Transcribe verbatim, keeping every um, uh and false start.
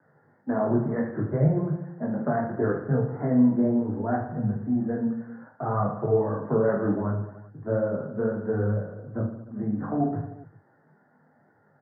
Now, with the extra game and the fact that there are still ten games left in the season uh, for for everyone, the the the the, the hope